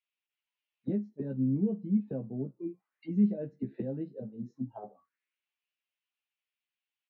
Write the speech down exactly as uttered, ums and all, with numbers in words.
Jetzt werden nur die verboten, die sich als gefährlich erwiesen haben.